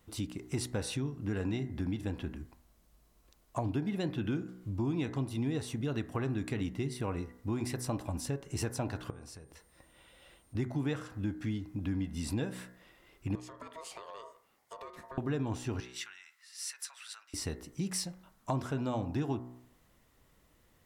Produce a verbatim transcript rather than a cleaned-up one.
et spatiaux de l'année deux mille vingt-deux. En deux mille vingt-deux, Boeing a continué à subir des problèmes de qualité sur les Boeing sept cent trente-sept et sept cent quatre-vingt-sept. Découverts depuis deux mille dix-neuf, ils ne sont pas tous réglés. D'autres problèmes ont surgi sur les sept cent soixante-dix-sept X, entraînant des retours